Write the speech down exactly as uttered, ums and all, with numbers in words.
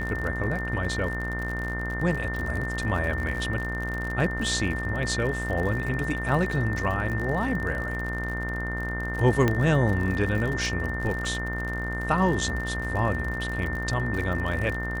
could recollect myself, when at length, to my amazement, I perceived myself fallen into the Alexandrine library, overwhelmed in an ocean of books. Thousands of volumes came tumbling on my head,